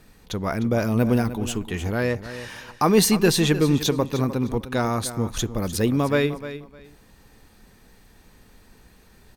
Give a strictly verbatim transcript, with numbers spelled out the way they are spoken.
třeba N B L nebo nějakou soutěž hraje a myslíte si, že by mu třeba tenhle ten podcast mohl připadat zajímavý,